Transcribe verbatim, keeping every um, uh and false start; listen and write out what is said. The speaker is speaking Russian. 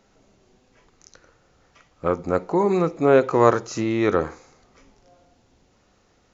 однокомнатная квартира